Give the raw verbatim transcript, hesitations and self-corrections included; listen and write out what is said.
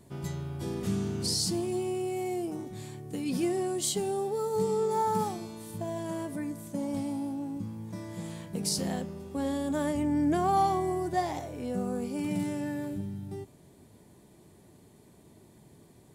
Seeing the usual of everything, except when I know that you're here.